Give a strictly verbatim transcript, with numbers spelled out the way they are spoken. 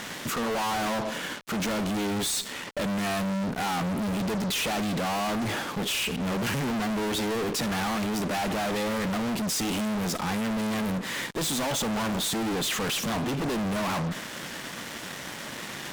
for a while for drug use, and then um, he did the Shaggy Dog, which nobody remembers. He wrote with Tim Allen. He was the bad guy there, and no one can see him as Iron Man. And this was also Marvel Studios' first film. People didn't know how